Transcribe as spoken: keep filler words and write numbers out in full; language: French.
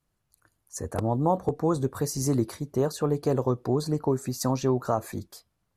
Cet amendement propose de préciser les critères sur lesquels reposent les coefficients géographiques.